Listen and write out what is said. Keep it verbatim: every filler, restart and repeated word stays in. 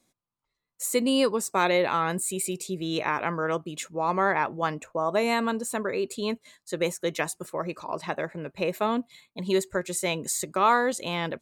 Sydney was spotted on C C T V at a Myrtle Beach Walmart at one twelve a.m. on December eighteenth, so basically just before he called Heather from the payphone, and he was purchasing cigars and